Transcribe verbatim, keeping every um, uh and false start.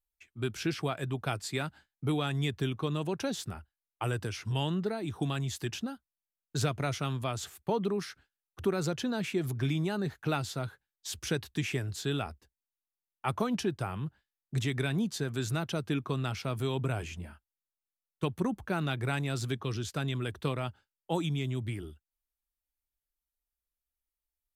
by przyszła edukacja była nie tylko nowoczesna, ale też mądra i humanistyczna? Zapraszam Was w podróż, która zaczyna się w glinianych klasach sprzed tysięcy lat, a kończy tam, gdzie granice wyznacza tylko nasza wyobraźnia. To próbka nagrania z wykorzystaniem lektora o imieniu Bill.